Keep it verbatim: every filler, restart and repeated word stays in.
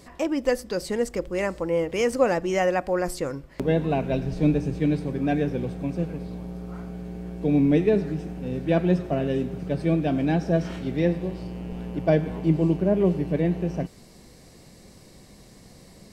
evitar situaciones que pudieran poner en riesgo la vida de la población. Ver la realización de sesiones ordinarias de los consejos como medidas eh, viables para la identificación de amenazas y riesgos y para involucrar los diferentes actores.